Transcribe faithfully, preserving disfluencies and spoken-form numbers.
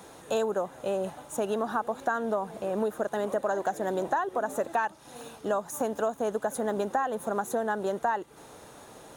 euro. Eh, seguimos apostando eh, muy fuertemente por la educación ambiental, por acercar los centros de educación ambiental, la información ambiental